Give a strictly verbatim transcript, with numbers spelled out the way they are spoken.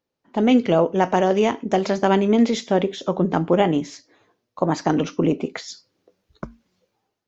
També inclou la paròdia dels esdeveniments històrics o contemporanis, com escàndols polítics.